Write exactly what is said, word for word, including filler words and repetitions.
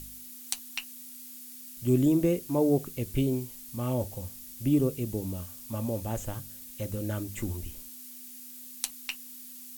Jolimbe mawuok e piny maoko biro e boma ma Mombasa e dho nam chumbi.